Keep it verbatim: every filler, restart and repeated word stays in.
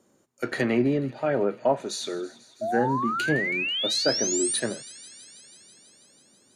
A Canadian pilot officer then became a second lieutenant.